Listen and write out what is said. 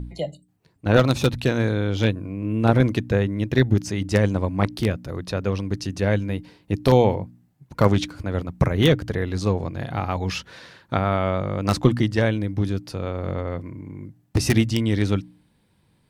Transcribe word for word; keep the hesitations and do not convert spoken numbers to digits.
Наверное, все-таки, Жень, на рынке-то не требуется идеального макета. У тебя должен быть идеальный, и то, в кавычках, наверное, проект реализованный, а уж э, насколько идеальный будет э, посередине результат,